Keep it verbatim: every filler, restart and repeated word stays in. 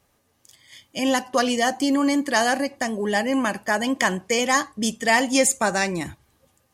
En la actualidad tiene una entrada rectangular enmarcada en cantera, vitral y espadaña.